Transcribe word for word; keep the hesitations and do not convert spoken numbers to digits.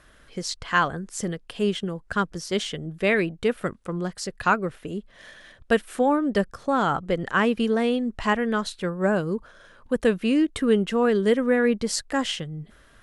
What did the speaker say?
his talents in occasional composition very different from lexicography, but formed a club in Ivy Lane, Paternoster Row, with a view to enjoy literary discussion